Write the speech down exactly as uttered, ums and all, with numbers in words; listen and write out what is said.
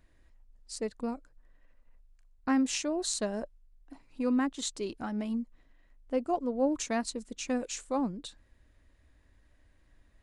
said Gluck. "I am sure, sir, your Majesty, I mean, they got the water out of the church front."